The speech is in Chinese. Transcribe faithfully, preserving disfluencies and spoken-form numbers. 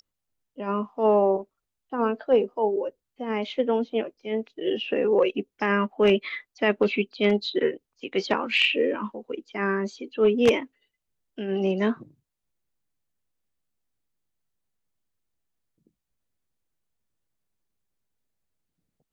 然后上完课以后，我在市中心有兼职，所以我一般会再过去兼职几个小时，然后回家写作业。嗯，你呢？